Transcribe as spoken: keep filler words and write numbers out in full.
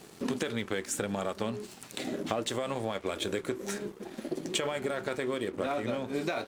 puternic pe extremaraton. Altceva nu vă mai place decât cea mai grea categorie, practic, da, da, nu? Da,